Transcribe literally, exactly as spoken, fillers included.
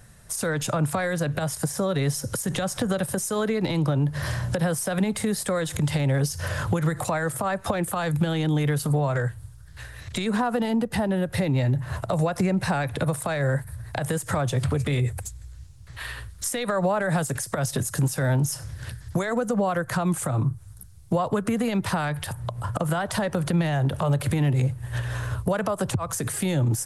Research on fires at BEST facilities suggested that a facility in England that has seventy-two storage containers would require five point five million liters of water. Do you have an independent opinion of what the impact of a fire at this project would be? Save Our Water has expressed its concerns. Where would the water come from? What would be the impact of that type of demand on the community? What about the toxic fumes?